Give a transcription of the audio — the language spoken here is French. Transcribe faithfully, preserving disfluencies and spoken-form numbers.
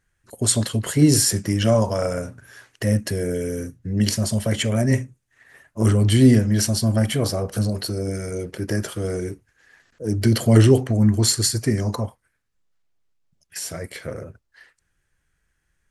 Grosse entreprise, c'était genre euh, peut-être euh, mille cinq cents factures l'année. Aujourd'hui, euh, mille cinq cents factures, ça représente euh, peut-être euh, deux, trois jours pour une grosse société et encore. C'est vrai que euh,